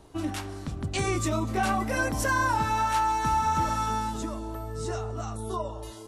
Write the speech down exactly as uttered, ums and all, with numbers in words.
依旧高歌唱。